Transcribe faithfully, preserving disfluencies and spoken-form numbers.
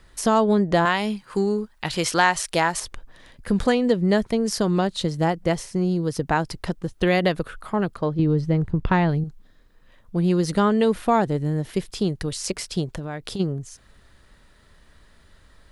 saw one die who, at his last gasp, complained of nothing so much as that destiny was about to cut the thread of a chronicle he was then compiling, when he was gone no farther than the fifteenth or sixteenth of our kings.